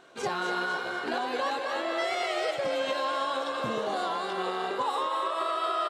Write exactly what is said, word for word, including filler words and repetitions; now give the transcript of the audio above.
trả lời đất ấy thì thường bỏ